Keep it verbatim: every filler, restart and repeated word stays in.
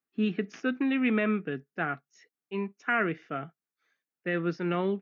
He had suddenly remembered that in Tarifa there was an old